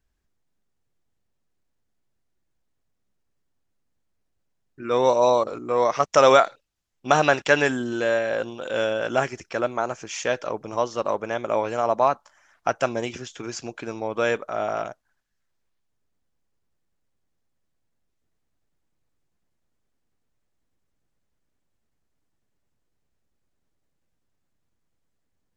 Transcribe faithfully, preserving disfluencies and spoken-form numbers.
اللي هو اه اللي هو حتى لو مهما كان ال- آه، لهجة الكلام معانا في الشات او بنهزر او بنعمل او واخدين على بعض، حتى اما نيجي فيس تو فيس ممكن الموضوع يبقى.